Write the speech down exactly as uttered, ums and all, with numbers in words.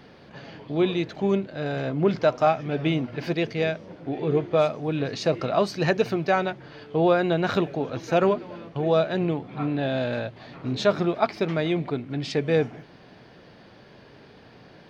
واللي تكون ملتقى ما بين افريقيا واوروبا والشرق الاوسط. الهدف نتاعنا هو ان نخلقوا الثروه، هو انه نشغلوا اكثر ما يمكن من الشباب